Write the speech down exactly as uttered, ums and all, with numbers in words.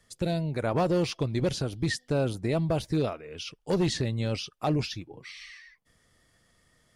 Muestran grabados con diversas vistas de ambas ciudades o diseños alusivos.